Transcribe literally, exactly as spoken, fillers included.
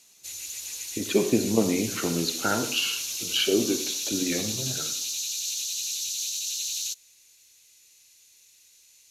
He took his money from his pouch and showed it to the young man.